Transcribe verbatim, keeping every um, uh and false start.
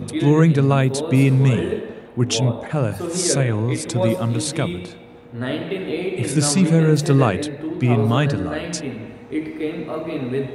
Glorying delight be in me, which impelleth sails to the undiscovered. If the seafarer's delight be in my delight, it came again with